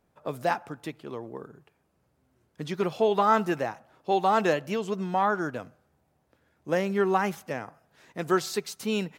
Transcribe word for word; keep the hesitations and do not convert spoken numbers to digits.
of that particular word. And you could hold on to that. Hold on to that. It deals with martyrdom. Laying your life down. And verse sixteen